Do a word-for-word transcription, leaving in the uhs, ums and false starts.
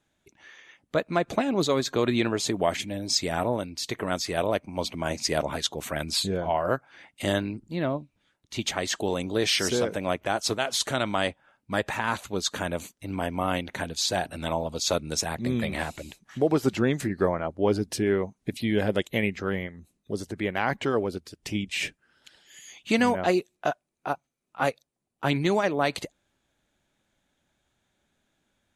But my plan was always go to the University of Washington in Seattle and stick around Seattle like most of my Seattle high school friends yeah. are and, you know, teach high school English or That's something it. like that. So that's kind of my, my path was kind of in my mind kind of set. And then all of a sudden this acting mm. thing happened. What was the dream for you growing up? Was it to, if you had like any dream, was it to be an actor or was it to teach? You know, you know? I, uh, uh, I, I knew I liked